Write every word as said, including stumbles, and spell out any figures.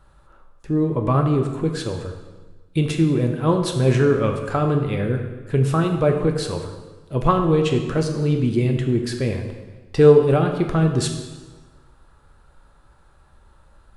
through a body of quicksilver, into an ounce measure of common air confined by quicksilver, upon which it presently began to expand, till it occupied the